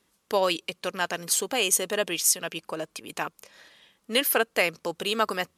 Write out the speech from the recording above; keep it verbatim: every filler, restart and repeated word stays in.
Poi è tornata nel suo paese per aprirsi una piccola attività. Nel frattempo, prima come